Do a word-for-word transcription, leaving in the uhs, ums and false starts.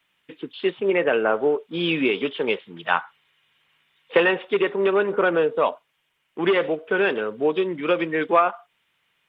즉시 승인해달라고 이유에 요청했습니다. 젤렌스키 대통령은 그러면서 우리의 목표는 모든 유럽인들과